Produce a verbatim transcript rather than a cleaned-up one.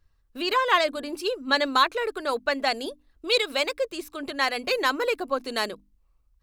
విరాళాల గురించి మనం మాట్లాడుకున్న ఒప్పందాన్ని మీరు వెనక్కి తీసుకుంటున్నారంటే నమ్మలేకపోతున్నాను.